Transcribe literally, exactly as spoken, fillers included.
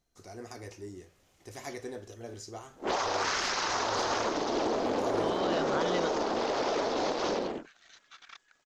وتعلم حاجات ليا. انت في حاجه تانية بتعملها غير السباحه؟ اه يا معلم.